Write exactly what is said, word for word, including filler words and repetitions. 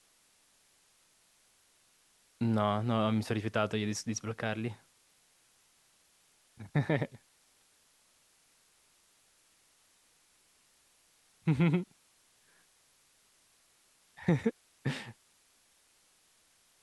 No, no, mi sono rifiutato io di, di sbloccarli.